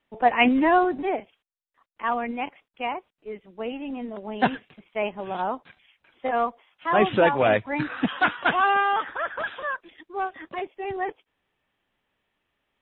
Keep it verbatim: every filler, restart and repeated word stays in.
But I know this. Our next guest is waiting in the wings to say hello. So how nice about segue. We bring, uh, well, I say let's